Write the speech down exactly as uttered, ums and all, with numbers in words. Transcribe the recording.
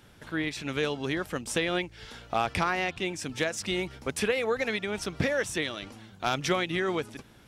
Recreation available here, from sailing, uh, kayaking, some jet skiing, but today we're going to be doing some parasailing. I'm joined here with